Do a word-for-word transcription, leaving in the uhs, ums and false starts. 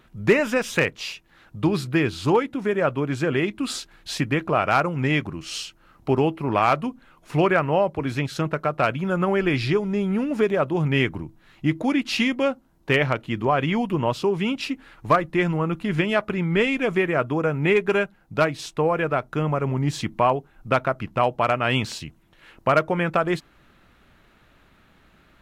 dezessete dos dezoito vereadores eleitos se declararam negros. Por outro lado, Florianópolis, em Santa Catarina, não elegeu nenhum vereador negro. E Curitiba, terra aqui do Arildo, nosso ouvinte, vai ter no ano que vem a primeira vereadora negra da história da Câmara Municipal da capital paranaense. Para comentar este